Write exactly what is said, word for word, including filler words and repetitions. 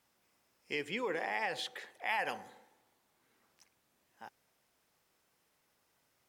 If you were to ask Adam,